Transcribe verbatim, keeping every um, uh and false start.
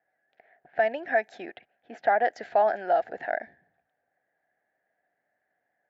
Finding her cute, he started to fall in love with her.